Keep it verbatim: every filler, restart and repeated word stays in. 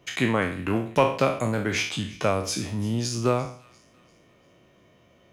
Ptáčky mají doupata a nebeští ptáci hnízda.